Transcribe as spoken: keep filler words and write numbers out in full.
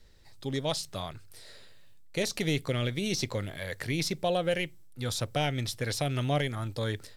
tuli vastaan. Keskiviikkona oli viisikon kriisipalaveri, jossa pääministeri Sanna Marin antoi